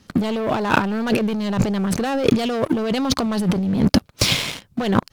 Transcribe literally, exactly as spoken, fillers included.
ya lo, a, la, a la norma que tiene la pena más grave, ya lo, lo veremos con más detenimiento. Bueno,